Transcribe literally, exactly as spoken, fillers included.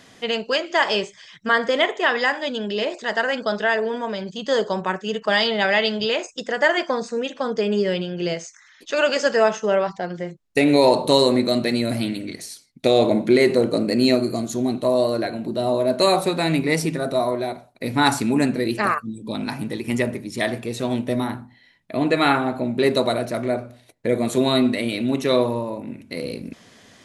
tener en cuenta es mantenerte hablando en inglés, tratar de encontrar algún momentito de compartir con alguien en hablar inglés y tratar de consumir contenido en inglés. Yo creo que eso te va a ayudar bastante. Tengo todo mi contenido en inglés. Todo completo, el contenido que consumo en todo, la computadora, todo absolutamente en inglés y trato de hablar. Es más, simulo entrevistas Ah, con, con las inteligencias artificiales, que eso es un tema, es un tema completo para charlar. Pero consumo eh, mucho.